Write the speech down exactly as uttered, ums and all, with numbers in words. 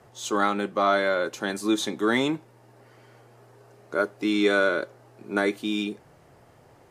surrounded by a translucent green. Got the uh, Nike